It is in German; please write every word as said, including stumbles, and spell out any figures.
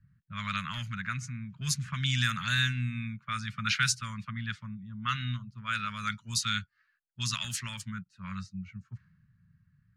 Da waren wir dann auch mit der ganzen großen Familie und allen quasi von der Schwester und Familie von ihrem Mann und so weiter. Da war dann große, große Auflauf mit, ja, das sind bestimmt